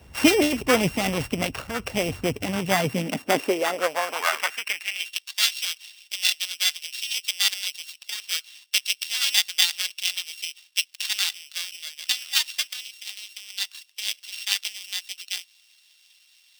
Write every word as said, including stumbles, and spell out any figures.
He needs Bernie Sanders to make her case with energizing, especially younger voters, because he continues to pressure in that demographic and she needs to not only to support her, but to care enough about her candidacy to come out and vote in those. And that's for Bernie Sanders in the next bit to sharpen his message against